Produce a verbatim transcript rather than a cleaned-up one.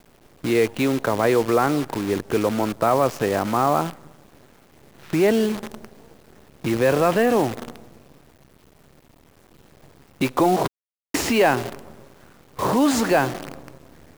y aquí un caballo blanco, y el que lo montaba se llamaba Fiel y Verdadero. Y con justicia juzga